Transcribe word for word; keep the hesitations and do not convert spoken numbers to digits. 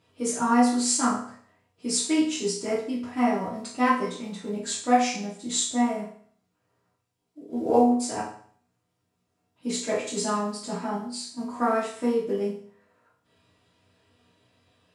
His eyes were sunk, his features deadly pale and gathered into an expression of despair. "Walter!" He stretched his arms to Hans and cried feebly,